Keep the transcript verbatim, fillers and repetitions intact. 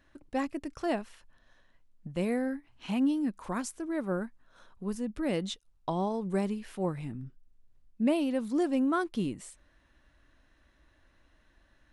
Back at the cliff, there, hanging across the river, was a bridge all ready for him, made of living monkeys.